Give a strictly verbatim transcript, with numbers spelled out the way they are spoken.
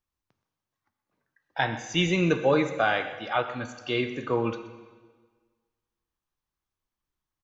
And seizing the boy's bag, the alchemist gave the gold